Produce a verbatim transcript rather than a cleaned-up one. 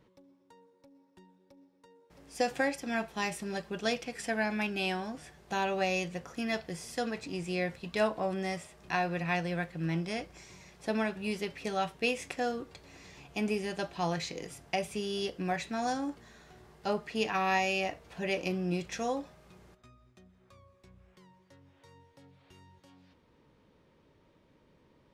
So first I'm going to apply some liquid latex around my nails. That way the cleanup is so much easier. If you don't own this, I would highly recommend it. So I'm going to use a peel off base coat, and these are the polishes. Essie Marshmallow, O P I Put It in Neutral,